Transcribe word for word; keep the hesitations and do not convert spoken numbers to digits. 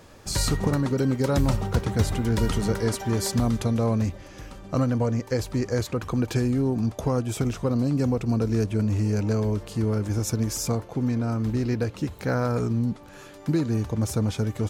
Sukuna migode migerano katika studio zetu za S B S na mtandaoni anwani ambao ni s b s dot com dot a u mkwaju swali. Tukua na mengi ambayo tumeandalia jioni hii ya leo, ikiwa hivi sasa ni saa kumi na mbili dakika mbili kwa masaa mashariki